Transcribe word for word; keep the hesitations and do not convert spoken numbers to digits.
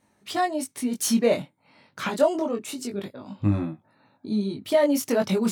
피아니스트의 집에 가정부로 취직을 해요. 음. 이 피아니스트가 되고